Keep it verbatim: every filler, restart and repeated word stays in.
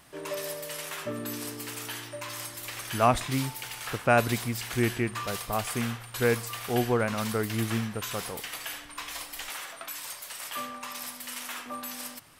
Lastly, the fabric is created by passing threads over and under using the shuttle.